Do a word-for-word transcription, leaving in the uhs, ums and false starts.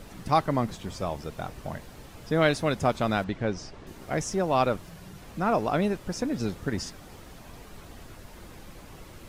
talk amongst yourselves at that point. So anyway, I just want to touch on that because I see a lot of, not a lot, I mean, the percentage is pretty